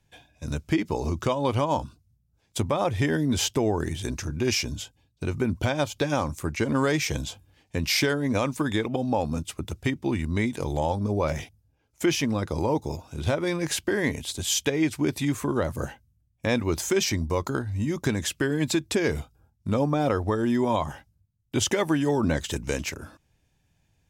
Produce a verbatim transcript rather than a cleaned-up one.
and the people who call it home. It's about hearing the stories and traditions that have been passed down for generations and sharing unforgettable moments with the people you meet along the way. Fishing like a local is having an experience that stays with you forever. And with Fishing Booker, you can experience it too, no matter where you are. Discover your next adventure.